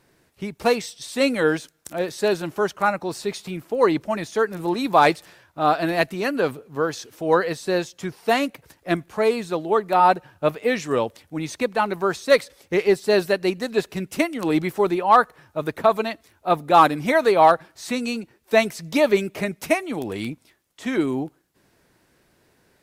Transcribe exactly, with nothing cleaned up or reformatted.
He placed singers, it says in First Chronicles sixteen four, he appointed certain of the Levites, uh, and at the end of verse four, it says, to thank and praise the Lord God of Israel. When you skip down to verse six, it, it says that they did this continually before the ark of the covenant of God. And here they are singing thanksgiving continually to